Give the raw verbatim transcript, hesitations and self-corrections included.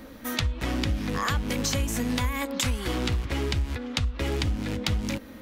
I've been chasing that dream.